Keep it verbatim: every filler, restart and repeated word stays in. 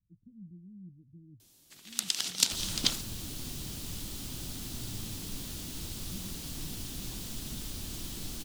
I couldn't believe that there was...